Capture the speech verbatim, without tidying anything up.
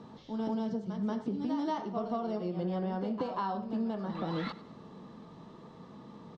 Uno, Uno de ellos es Maxi Spínola y por favor bienvenida nuevamente a Agustín Bernasconi.